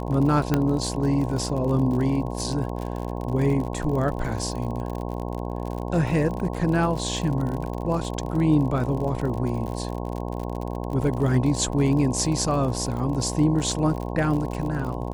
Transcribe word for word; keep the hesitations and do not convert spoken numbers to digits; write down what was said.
Monotonously the solemn reeds waved to our passing. Ahead the canal shimmered, washed green by the water weeds. With a grinding swing and seesaw of sound, the steamer slunk down the canal.